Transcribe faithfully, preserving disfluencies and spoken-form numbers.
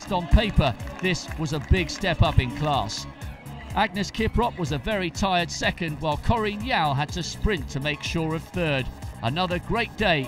On paper, this was a big step up in class. Agnes Kiprop was a very tired second, while Corinne Yao had to sprint to make sure of third. Another great day